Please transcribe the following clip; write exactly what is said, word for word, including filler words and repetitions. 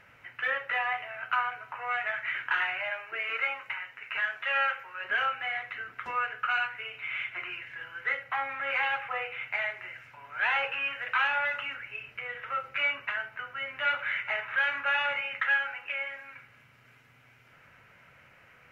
The diner on the corner, I am waiting at the counter for the man to pour the coffee, and he fills it only halfway, and before I even argue, he is looking out the window at somebody coming in.